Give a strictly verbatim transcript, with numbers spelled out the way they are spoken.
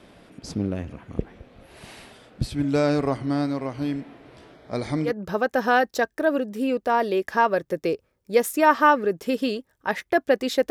بسم الله الرحمن الرحيم بسم الله الرحمن الرحيم الحمد यद् भवतः चक्रवृद्धियुता लेखा वर्तते यस्याः वृद्धिः अष्ट प्रतिशत